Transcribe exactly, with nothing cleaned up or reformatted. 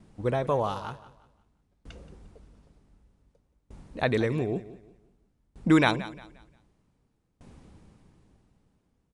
กูก็ได้ปะวะอ่ะเดี๋ยวเลี้ยงหมูดูหนัง